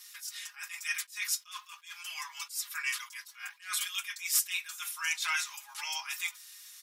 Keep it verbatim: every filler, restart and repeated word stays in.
I think that it ticks up a bit more once Fernando gets back. As we look at the state of the franchise overall, I think